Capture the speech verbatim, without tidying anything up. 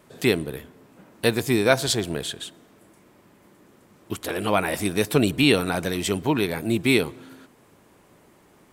septiembre, es decir, de hace seis meses. Ustedes no van a decir de esto ni pío en la televisión pública, ni pío.